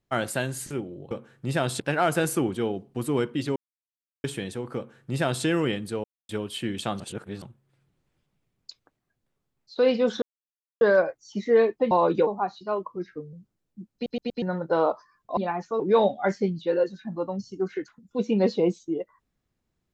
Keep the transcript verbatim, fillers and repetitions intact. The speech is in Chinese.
二三四五课，你想，但是二三四五就不作为必修选修课，你想深入研究就去上讲师课这种。所以就是其实呃有的话学校的课程并并并那么的你来说有用，而且你觉得就是很多东西都是重复性的学习。